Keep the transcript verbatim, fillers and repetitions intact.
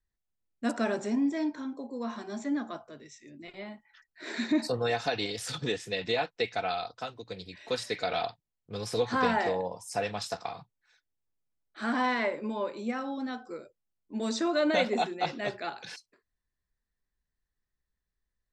だから全然韓国語話せなかったですよね。そのやはりそうですね、出会ってから、韓国に引っ越してから、ものすごく勉はい。強されましたか？はい。もう嫌おうなく。もうしょうがないですね。なんか、